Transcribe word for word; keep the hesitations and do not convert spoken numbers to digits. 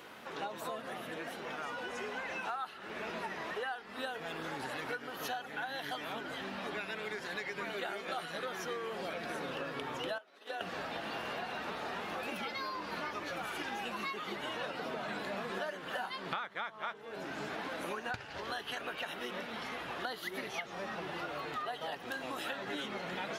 Tam son. اه يا يا المنشار معايا خلفنا غنوريس حنا كذا يا الله رسول الله يا يا هاك هاك هاك هنا الله يكرمك يا حبيبي الله يشفيك الله يجعلك من المحبين